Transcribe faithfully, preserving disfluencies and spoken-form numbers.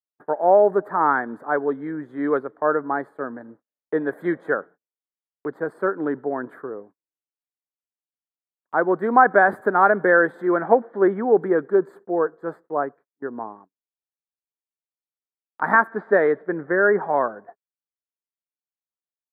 for all the times I will use you as a part of my sermon in the future, which has certainly borne true. I will do my best to not embarrass you, and hopefully you will be a good sport just like your mom. I have to say, it's been very hard